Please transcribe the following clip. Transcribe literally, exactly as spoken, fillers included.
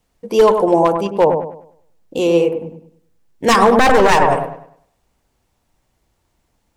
Digo, como tipo, eh, nada, un barrio bárbaro.